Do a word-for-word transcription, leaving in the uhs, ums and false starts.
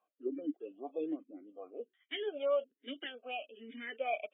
လူ့ခွင့်ဝတ်သိမ်းမှုပြန်ပြီးတော့လေအဲ့လိုမျိုးလူ့ခွင့်ယူထားတဲ့အ